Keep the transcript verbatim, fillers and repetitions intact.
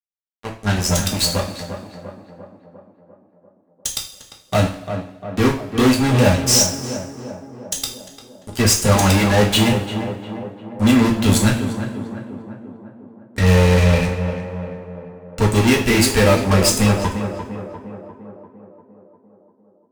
Finalizar. Olha, deu dois mil reais. Questão aí, né, de minutos, né? É, poderia ter esperado mais tempo.